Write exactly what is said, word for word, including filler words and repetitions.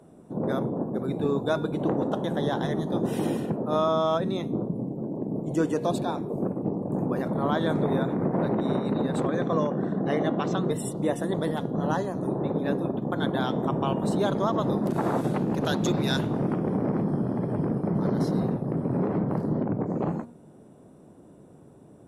Gak, gak begitu gak begitu botak ya kayak airnya tuh. Uh, ini hijau-hijau Tosca. Banyak nelayan tuh ya lagi ini ya, soalnya kalau airnya pasang biasanya banyak nelayan tuh. Di gila tuh depan ada kapal pesiar tuh apa tuh, kita zoom ya. Mana sih